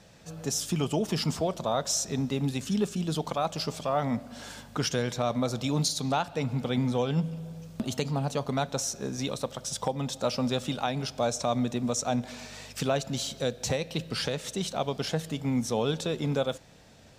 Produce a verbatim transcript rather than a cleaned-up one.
des philosophischen Vortrags, in dem Sie viele, viele sokratische Fragen gestellt haben, also die uns zum Nachdenken bringen sollen. Ich denke, man hat ja auch gemerkt, dass Sie aus der Praxis kommend da schon sehr viel eingespeist haben mit dem, was einen vielleicht nicht täglich beschäftigt, aber beschäftigen sollte in der Reform.